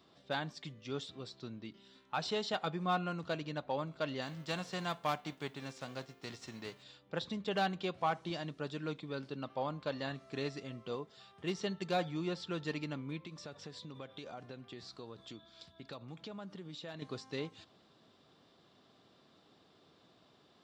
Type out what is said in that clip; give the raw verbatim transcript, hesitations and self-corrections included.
Fans కి జోష్ వస్తుంది. అశేష అభిమానులను కలిగిన పవన్ కళ్యాణ్ జనసేన పార్టీ పెట్టిన సంగతి తెలిసిందే. ప్రశ్నించడానికే పార్టీ అని ప్రజల్లోకి వెళ్తున్న పవన్ కళ్యాణ్ క్రేజ్ ఏంటో రీసెంట్ గా యూఎస్ లో జరిగిన మీటింగ్ సక్సెస్ ను బట్టి అర్థం చేసుకోవచ్చు. ఇక ముఖ్యమంత్రి విషయానికి వస్తే